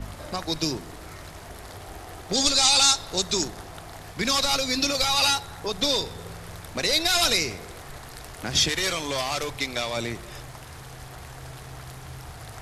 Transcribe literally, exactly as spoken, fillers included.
నాకు వద్దు. పువ్వులు కావాలా? వద్దు. వినోదాలు విందులు కావాలా? వద్దు. మరి ఏం కావాలి? నా శరీరంలో ఆరోగ్యం కావాలి,